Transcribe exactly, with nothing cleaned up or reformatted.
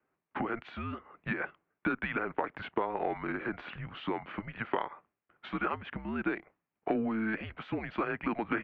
På hans side, ja, der deler han faktisk bare om øh, hans liv som familiefar. Så det er ham, vi skal møde i dag. Og øh, helt personligt, så har jeg glædet mig